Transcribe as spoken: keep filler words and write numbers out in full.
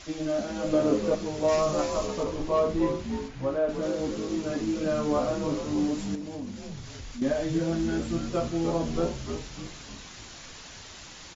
الذين آمنوا اتقوا الله حق تقاته ولا تموتن إلا وأنتم مسلمون. يا أيها الناس اتقوا ربكم